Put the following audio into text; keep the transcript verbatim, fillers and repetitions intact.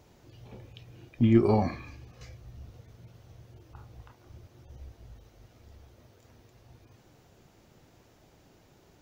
U O.